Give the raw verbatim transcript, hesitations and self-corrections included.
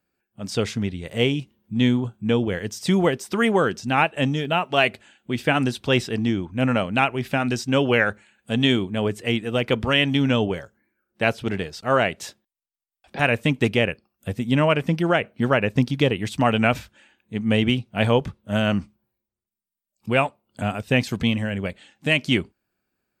on social media. A New Nowhere. It's two words. It's three words. Not a new. Not like we found this place anew. No, no, no. Not we found this nowhere anew. No, it's a like a brand new nowhere. That's what it is. All right, Pat. I think they get it. I think you know what. I think you're right. You're right. I think you get it. You're smart enough. It, maybe. I hope. Um. Well, uh, thanks for being here anyway. Thank you.